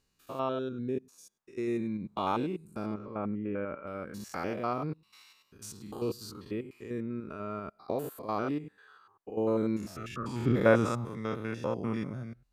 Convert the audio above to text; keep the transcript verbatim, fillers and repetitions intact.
Fall mit in Bali. Da waren wir äh, in Saigon. Das ist die große Diskothek in, äh, auf Bali. Und schon geil, da will ich auch unbedingt hin.